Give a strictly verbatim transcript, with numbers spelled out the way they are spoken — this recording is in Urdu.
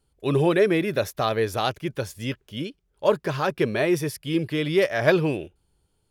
انہوں نے میری دستاویزات کی تصدیق کی اور کہا کہ میں اس اسکیم کے لیے اہل ہوں۔